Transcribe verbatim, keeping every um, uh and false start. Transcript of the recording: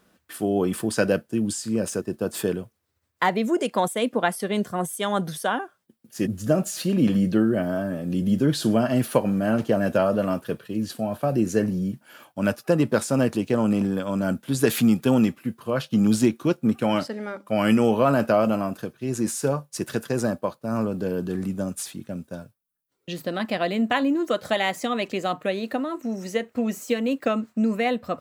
Il faut, il faut s'adapter aussi à cet état de fait-là. Avez-vous des conseils pour assurer une transition en douceur? C'est d'identifier les leaders, hein? Les leaders souvent informels qui sont à l'intérieur de l'entreprise. Il faut en faire des alliés. On a tout le temps des personnes avec lesquelles on, est, on a le plus d'affinité, on est plus proche, qui nous écoutent, mais qui ont, un, qui ont un aura à l'intérieur de l'entreprise. Et ça, c'est très, très important là, de, de l'identifier comme tel. Justement, Caroline, parlez-nous de votre relation avec les employés. Comment vous vous êtes positionnée comme nouvelle propriétaire?